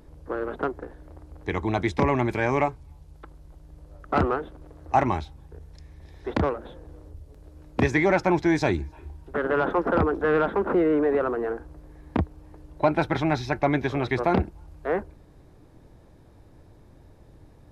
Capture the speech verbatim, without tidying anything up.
Pues bastantes. ¿Pero que una pistola, una ametralladora? Armas. ¿Armas? Pistolas. ¿Desde qué hora están ustedes ahí? Desde las once, de la desde las once y media de la mañana. ¿Cuántas personas exactamente son las que están? ¿Eh?